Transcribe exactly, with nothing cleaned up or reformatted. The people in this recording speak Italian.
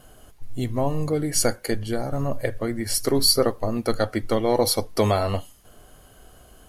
I Mongoli saccheggiarono e poi distrussero quanto capitò loro sotto mano.